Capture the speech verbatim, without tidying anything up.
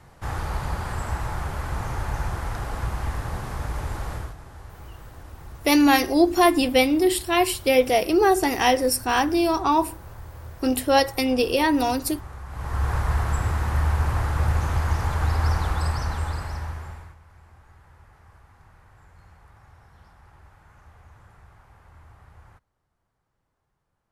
Wenn mein Opa die Wände streicht, stellt er immer sein altes Radio auf und hört N D R neunzig.